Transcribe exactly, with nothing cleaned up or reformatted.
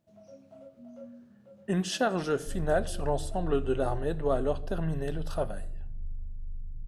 Une charge finale sur l'ensemble de l'armée doit alors terminer le travail.